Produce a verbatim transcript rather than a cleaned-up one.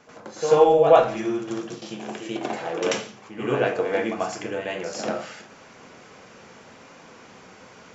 So what do you do to keep fit, Kai-Wen? You look like a very muscular man yourself.